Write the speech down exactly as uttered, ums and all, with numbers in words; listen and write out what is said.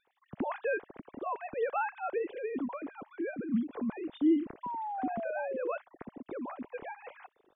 หมอจะบอกให้พยาบาลพาไปเฉลยทุกคนครับเพื่อมันมีตรงไหนที่อันตรายแต่ว่าจะหมอจะได้ครับ